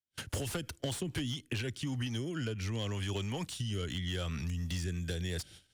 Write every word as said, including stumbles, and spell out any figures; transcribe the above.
Prophète en son pays, Jackie Oubino, l'adjoint à l'environnement qui, euh, il y a une dizaine d'années,